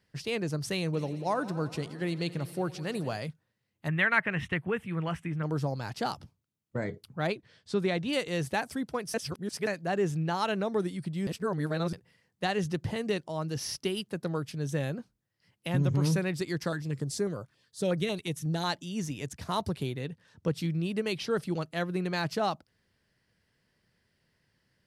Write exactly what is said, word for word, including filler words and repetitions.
understand is I'm saying with a large merchant, you're going to be making a fortune anyway, and they're not going to stick with you unless these numbers all match up. Right. Right. So the idea is that three point seven, that is not a number that you could use. That is dependent on the state that the merchant is in and mm-hmm. the percentage that you're charging the consumer. So again, it's not easy. It's complicated, but you need to make sure if you want everything to match up,